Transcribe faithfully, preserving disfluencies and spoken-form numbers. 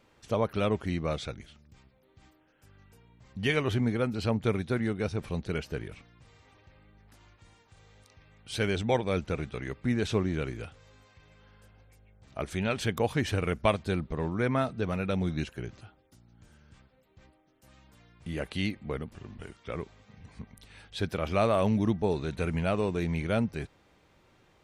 Estaba claro que iba a salir. Llegan los inmigrantes a un territorio que hace frontera exterior. Se desborda el territorio, pide solidaridad. Al final se coge y se reparte el problema de manera muy discreta. Y aquí, bueno, pues, claro, se traslada a un grupo determinado de inmigrantes